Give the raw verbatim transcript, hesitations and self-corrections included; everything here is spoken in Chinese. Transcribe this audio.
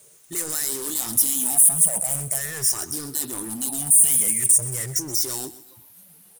另外有两间由冯小刚担任法定代表人的公司也于同年注销。